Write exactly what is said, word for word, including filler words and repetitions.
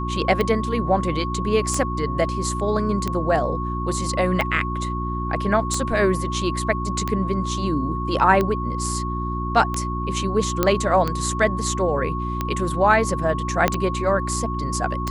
She evidently wanted it to be accepted that his falling into the well was his own act. I cannot suppose that she expected to convince you, the eyewitness. But if she wished later on to spread the story, it was wise of her to try to get your acceptance of it.